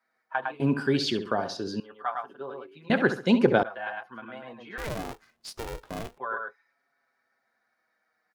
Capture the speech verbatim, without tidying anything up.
How do you increase your prices and your profitability? If you never think about that from a managerial standpoint, or